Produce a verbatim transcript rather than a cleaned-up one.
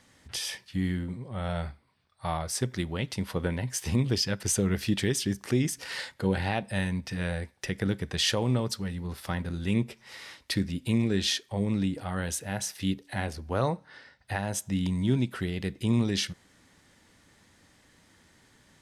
you uh, are simply waiting for the next English episode of Future Histories, please go ahead and uh, take a look at the show notes, where you will find a link to the English-only R S S feed, as well as the newly created English